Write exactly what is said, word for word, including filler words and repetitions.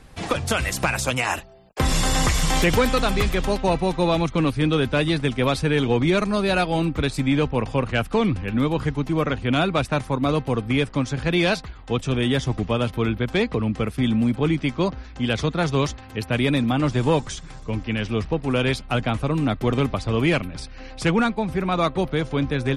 Colchones para soñar. Te cuento también que poco a poco vamos conociendo detalles del que va a ser el gobierno de Aragón presidido por Jorge Azcón. El nuevo Ejecutivo Regional va a estar formado por diez consejerías, ocho de ellas ocupadas por el P P, con un perfil muy político, y las otras dos estarían en manos de Vox, con quienes los populares alcanzaron un acuerdo el pasado viernes. Según han confirmado a COPE, fuentes del